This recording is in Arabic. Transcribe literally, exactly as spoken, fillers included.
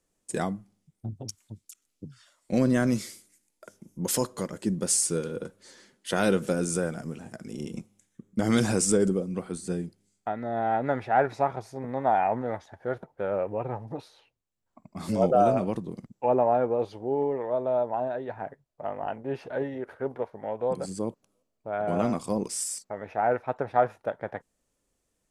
يا عم. عموما يعني بفكر اكيد، بس آه، مش عارف بقى ازاي نعملها يعني. نعملها ازاي ده بقى، نروح ازاي؟ انا انا مش عارف صح، خصوصا ان انا عمري ما سافرت بره مصر، ولا انا ولا برضو. ولا معايا باسبور ولا معايا اي حاجه، فما عنديش اي خبره في الموضوع ده. بالظبط. ف... ولا انا خالص. فمش عارف، حتى مش عارف